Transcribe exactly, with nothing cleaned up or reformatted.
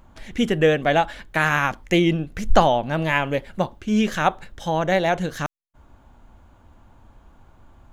พี่จะเดินไปแล้วกราบตีนพี่ต่องามๆเลยบอกพี่ครับพอได้แล้วเถอะครับ